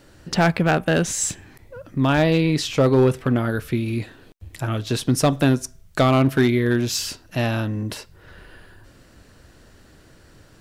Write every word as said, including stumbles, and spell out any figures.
talk about this. My struggle with pornography, I don't know, it's just been something that's gone on for years, and